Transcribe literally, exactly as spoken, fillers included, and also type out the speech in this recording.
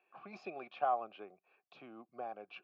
increasingly challenging to manage